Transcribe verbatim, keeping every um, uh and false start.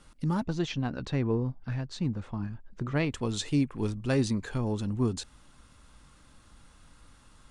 In my position at the table, I had seen the fire. The grate was heaped with blazing coals and wood.